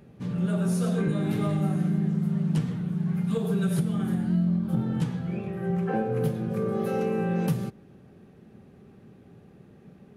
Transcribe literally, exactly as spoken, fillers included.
Another sucker going on, hoping to find.